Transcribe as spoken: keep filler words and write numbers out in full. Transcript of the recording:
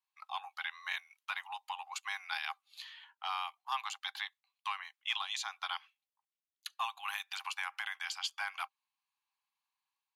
alun perin men, tai niin kuin loppujen lopuksi mennä. Ja, ää, Hankosen Petri toimi illan isäntänä. Alkuun heitti semmoista ihan perinteistä stand-up